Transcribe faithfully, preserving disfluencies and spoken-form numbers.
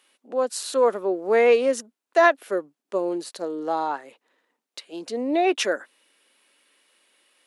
What sort of a way is that for bones to lie? 'Tain't in nature.